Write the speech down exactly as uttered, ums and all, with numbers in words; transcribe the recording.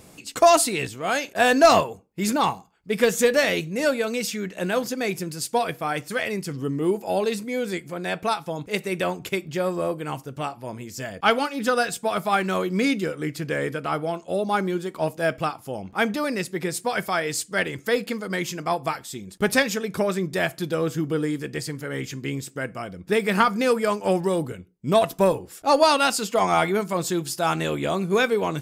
Of course he is, right? Uh, no, he's not. Because today, Neil Young issued an ultimatum to Spotify threatening to remove all his music from their platform if they don't kick Joe Rogan off the platform, he said. I want you to let Spotify know immediately today that I want all my music off their platform. I'm doing this because Spotify is spreading fake information about vaccines, potentially causing death to those who believe the disinformation being spread by them. They can have Neil Young or Rogan, not both. Oh, well, that's a strong argument from superstar Neil Young, who everyone